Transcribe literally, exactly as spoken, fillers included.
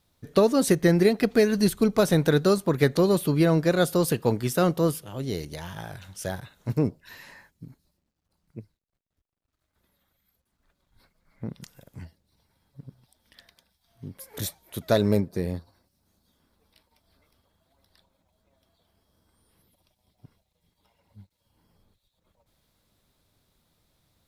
Todos se tendrían que pedir disculpas entre todos porque todos tuvieron guerras, todos se conquistaron, todos, oye, ya, o sea, pues, totalmente.